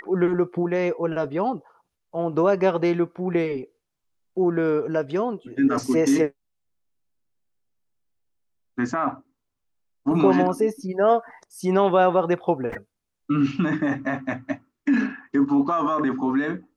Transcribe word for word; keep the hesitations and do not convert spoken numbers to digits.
le, le poulet ou la viande, on doit garder le poulet ou le, la viande. C'est ça. Vous commencez, sinon, sinon on va avoir des problèmes. Et pourquoi avoir des problèmes?